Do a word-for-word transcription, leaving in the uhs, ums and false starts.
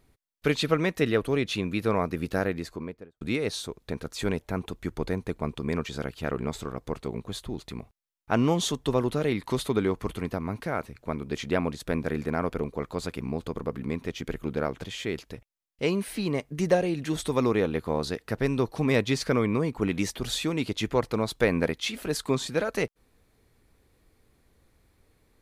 Principalmente gli autori ci invitano ad evitare di scommettere su di esso, tentazione tanto più potente quanto meno ci sarà chiaro il nostro rapporto con quest'ultimo, a non sottovalutare il costo delle opportunità mancate, quando decidiamo di spendere il denaro per un qualcosa che molto probabilmente ci precluderà altre scelte, e infine di dare il giusto valore alle cose, capendo come agiscano in noi quelle distorsioni che ci portano a spendere cifre sconsiderate